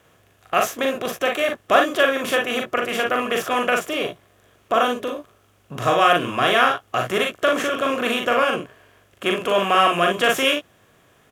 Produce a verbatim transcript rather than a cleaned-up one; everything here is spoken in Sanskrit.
अस्मिन् पुस्तके पञ्चविंशतिः प्रतिशतं डिस्कौण्ट् अस्ति, परन्तु भवान् मया अतिरिक्तं शुल्कं गृहीतवान्। किं त्वं मां वञ्चसि?